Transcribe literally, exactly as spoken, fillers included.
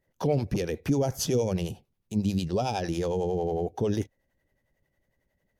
compiere più azioni individuali o collettive